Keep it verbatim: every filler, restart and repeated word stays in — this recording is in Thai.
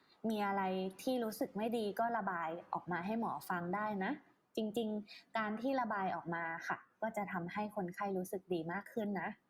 มีอะไรที่รู้สึกไม่ดีก็ระบายออกมาให้หมอฟังได้นะจริงๆการที่ระบายออกมาค่ะก็จะทำให้คนไข้รู้สึกดีมากขึ้นนะ